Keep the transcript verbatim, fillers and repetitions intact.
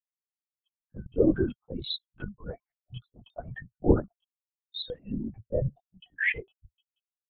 The builders placed the brick into the plank of wood, setting the bed into shape.